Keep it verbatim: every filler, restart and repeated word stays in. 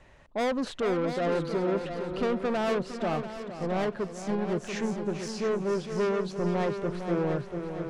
All the stores, I observed, came from our stock, and I could see the troop of Silver's wolves the night before.